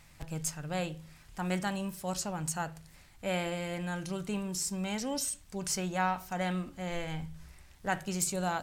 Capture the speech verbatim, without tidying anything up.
aquest servei. També el tenim força avançat. Eh, en els últims mesos potser ja farem eh, l'adquisició de,